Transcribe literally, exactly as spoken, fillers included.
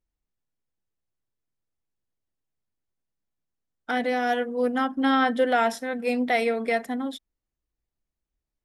अरे यार वो ना अपना जो लास्ट का गेम टाई हो गया था ना।